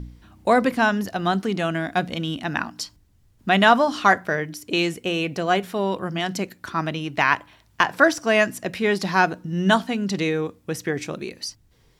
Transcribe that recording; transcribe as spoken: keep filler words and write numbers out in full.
or becomes a monthly donor of any amount. My novel, Heartbirds, is a delightful romantic comedy that, at first glance, appears to have nothing to do with spiritual abuse.